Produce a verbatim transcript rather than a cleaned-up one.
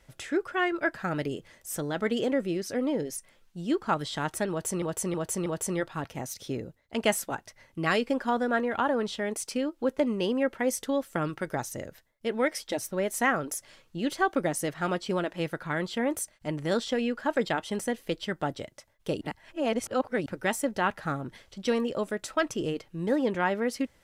True crime or comedy, celebrity interviews or news. You call the shots on what's in what's in what's in what's in your podcast queue. And guess what? Now you can call them on your auto insurance too with the Name Your Price tool from Progressive. It works just the way it sounds. You tell Progressive how much you want to pay for car insurance, and they'll show you coverage options that fit your budget. Get at progressive dot com to join the over twenty-eight million drivers who